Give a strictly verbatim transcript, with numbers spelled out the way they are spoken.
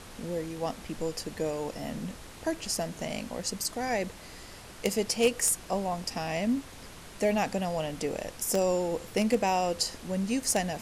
where you want people to go and purchase something or subscribe, if it takes a long time, they're not going to want to do it. So think about when you've signed up